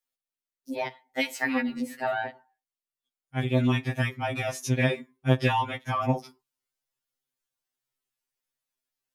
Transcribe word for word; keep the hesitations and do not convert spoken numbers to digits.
Yeah, thanks for having me, Scott. I'd again like to thank my guest today, Adele McDonald.